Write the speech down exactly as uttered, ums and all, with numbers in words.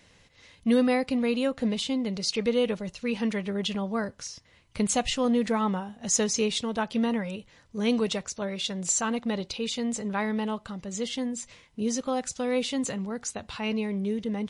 New American Radio commissioned and distributed over three hundred original works. Conceptual new drama, associational documentary, language explorations, sonic meditations, environmental compositions, musical explorations, and works that pioneer new dimensions